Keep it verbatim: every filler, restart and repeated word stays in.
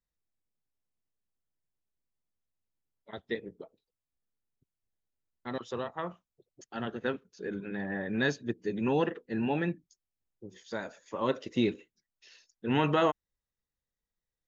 هتقلب بقى. انا بصراحه انا كتبت ان الناس بتجنور المومنت في في اوقات كتير. المومنت بقى